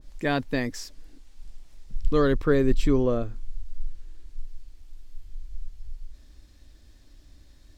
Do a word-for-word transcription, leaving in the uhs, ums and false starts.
God, thanks. Lord, I pray that you'll uh,